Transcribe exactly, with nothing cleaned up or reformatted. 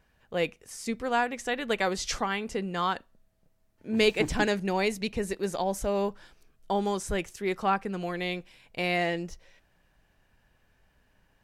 like super loud and excited. Like I was trying to not make a ton of noise because it was also almost like three o'clock in the morning, and